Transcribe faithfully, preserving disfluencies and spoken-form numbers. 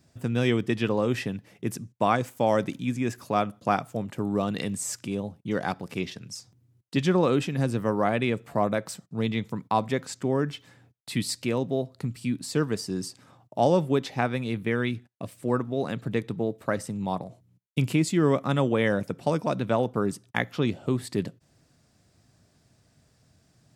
familiar with DigitalOcean, it's by far the easiest cloud platform to run and scale your applications. DigitalOcean has a variety of products ranging from object storage to scalable compute services, all of which having a very affordable and predictable pricing model. In case you are unaware, the Polyglot developer is actually hosted